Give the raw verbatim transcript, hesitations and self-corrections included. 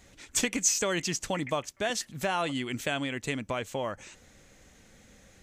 Tickets start at just twenty bucks. Best value in family entertainment by far.